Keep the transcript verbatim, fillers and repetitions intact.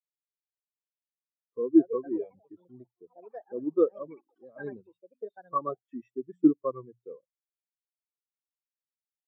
Tabii tabii yani kesinlikle. Tabii de Ya bu da ama ya aynen. sanatçı işte bir sürü parametre işte bir sürü parametre var.